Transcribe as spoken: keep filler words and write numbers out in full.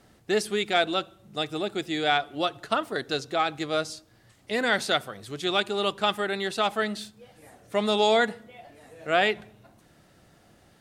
This week, I'd look, like to look with you at what comfort does God give us in our sufferings. Would you like a little comfort in your sufferings? Yes. From the Lord? Yes. Right?